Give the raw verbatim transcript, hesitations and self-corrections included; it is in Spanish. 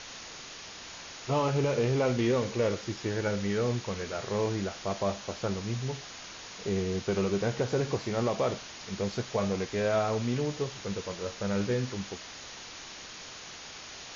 No, es el, es el almidón, claro, sí, sí, es el almidón, con el arroz y las papas pasan lo mismo, eh, pero lo que tenés que hacer es cocinarlo aparte. Entonces cuando le queda un minuto, suponte cuando ya están al dente, un poco